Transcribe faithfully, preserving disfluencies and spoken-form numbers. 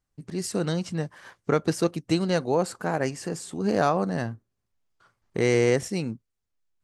Impressionante, né? Para uma pessoa que tem um negócio, cara, isso é surreal, né? É assim.